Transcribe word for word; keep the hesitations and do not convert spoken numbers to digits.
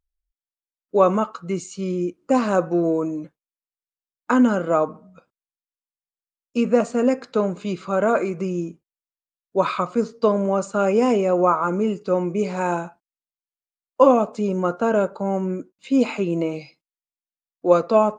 ومقدسي تهبون. أنا الرب. إذا سلكتم في فرائضي وحفظتم وصاياي وعملتم بها، أعطي مطركم في حينه، وتعطي